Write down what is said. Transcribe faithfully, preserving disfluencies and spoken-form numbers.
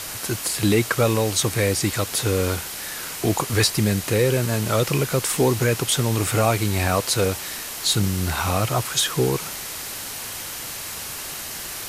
Het leek wel alsof hij zich had uh, ook vestimentair en, en uiterlijk had voorbereid op zijn ondervraging. Hij had uh, zijn haar afgeschoren.